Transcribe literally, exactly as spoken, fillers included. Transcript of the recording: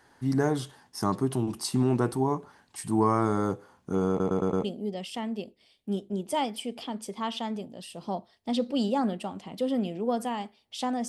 village, c'est un peu ton petit monde à toi. Tu dois, heu heu领域的山顶，你你再去看其他山顶的时候，那是不一样的状态。就是你如果在山的